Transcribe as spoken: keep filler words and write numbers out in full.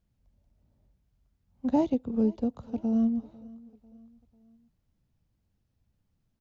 гарик бульдог харламов